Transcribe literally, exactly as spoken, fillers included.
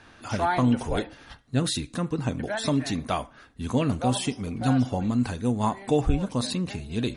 係崩潰，有時根本係無心戰鬥。如果能夠說明任何問題嘅話，過去一個星期以嚟